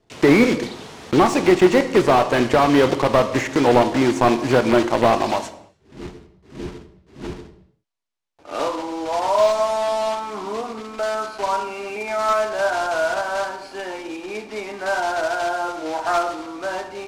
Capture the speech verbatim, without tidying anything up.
Değildi. Nasıl geçecek ki zaten camiye bu kadar düşkün olan bir insanın üzerinden kaza namazı? Allahümme salli ala seyyidina Muhammedin